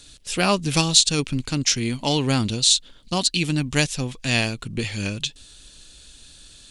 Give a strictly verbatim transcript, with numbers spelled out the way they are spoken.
Throughout the vast open country all around us, not even a breath of air could be heard.